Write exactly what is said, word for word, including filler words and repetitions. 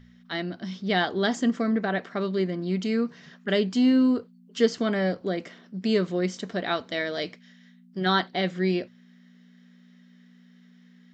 I'm, yeah, less informed about it probably than you do, but I do just want to, like, be a voice to put out there, like, not every